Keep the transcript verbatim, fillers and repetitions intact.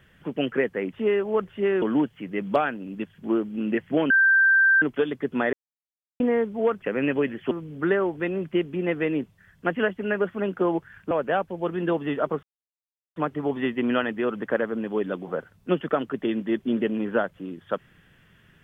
concret aici. Orice soluții de bani, de, de fond, lucrările cât mai bine, orice. Avem nevoie de subleu venit, e binevenit. În același timp, noi vă spunem că la de apă vorbim de optzeci, aproximativ optzeci de milioane de euro de care avem nevoie de la guvern. Nu știu cam câte indemnizații s-a